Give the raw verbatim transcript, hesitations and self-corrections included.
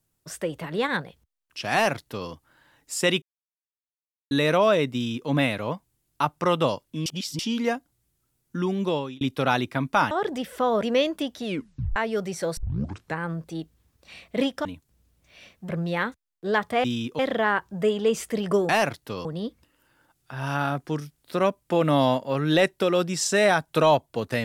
Ste italiane. Certo. Se ricordi, l'eroe di Omero approdò in Sicilia lungo i litorali campani. Ricordi fuori, dimentichi, aio di sostanti. Ricordi, Brmia, la terra dei lestrigoni. Certo. Ah, purtroppo no, ho letto l'Odissea troppo tempo.